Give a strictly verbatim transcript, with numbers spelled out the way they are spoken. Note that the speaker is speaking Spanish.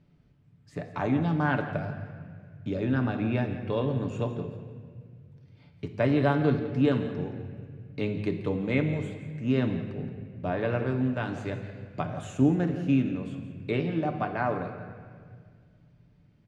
O sea, hay una Marta y hay una María en todos nosotros. Está llegando el tiempo en que tomemos tiempo, valga la redundancia, para sumergirnos en la palabra.